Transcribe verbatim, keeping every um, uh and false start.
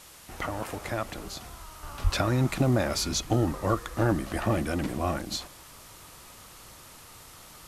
Powerful captains. Talion can amass his own Ark army behind enemy lines.